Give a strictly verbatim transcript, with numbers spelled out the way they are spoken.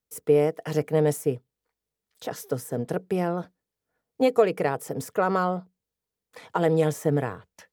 zpět a řekneme si, často jsem trpěl, několikrát jsem zklamal, ale měl jsem rád.